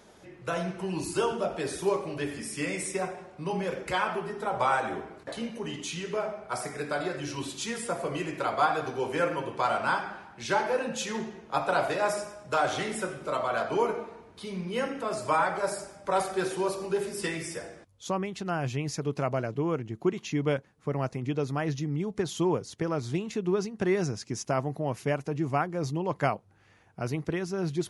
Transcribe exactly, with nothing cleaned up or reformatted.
da inclusão da pessoa com deficiência no mercado de trabalho. Aqui em Curitiba, a Secretaria de Justiça, Família e Trabalho do Governo do Paraná já garantiu, através da Agência do Trabalhador, quinhentas vagas para as pessoas com deficiência. Somente na Agência do Trabalhador de Curitiba foram atendidas mais de mil pessoas pelas vinte e duas empresas que estavam com oferta de vagas no local. As empresas disponibilizaram